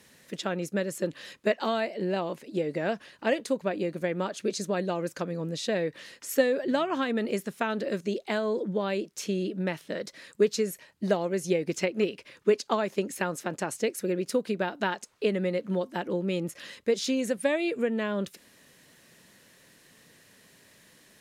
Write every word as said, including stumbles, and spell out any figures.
for Chinese medicine, but I love yoga. I don't talk about yoga very much, which is why Lara's coming on the show. So Lara Hyman is the founder of the L Y T method, which is Lara's yoga technique, which I think sounds fantastic. So we're going to be talking about that in a minute and what that all means. But she is a very renowned